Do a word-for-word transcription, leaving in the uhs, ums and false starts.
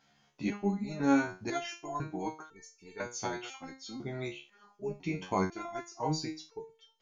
Die Ruine der Spornburg ist jederzeit frei zugänglich und dient heute als Aussichtspunkt.